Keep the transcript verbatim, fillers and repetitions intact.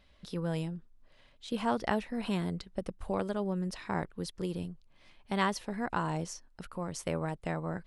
Thank you, William. She held out her hand, but the poor little woman's heart was bleeding, and as for her eyes, of course they were at their work.